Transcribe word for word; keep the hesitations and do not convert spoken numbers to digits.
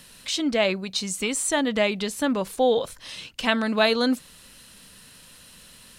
Election Day, which is this Saturday, December fourth. Cameron Whalen